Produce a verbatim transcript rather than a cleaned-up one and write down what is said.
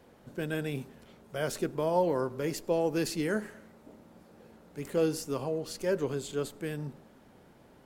Been any basketball or baseball this year because the whole schedule has just been